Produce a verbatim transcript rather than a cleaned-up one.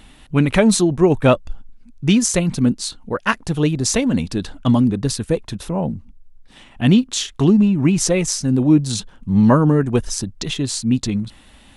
When the council broke up, these sentiments were actively disseminated among the disaffected throng, and each gloomy recess in the woods murmured with seditious meetings.